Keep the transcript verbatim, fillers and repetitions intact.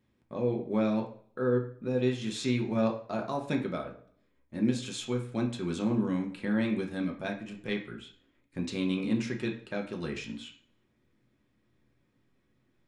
Oh, well, er, that is, you see, well, I- I'll think about it. And Mister Swift went to his own room, carrying with him a package of papers containing intricate calculations.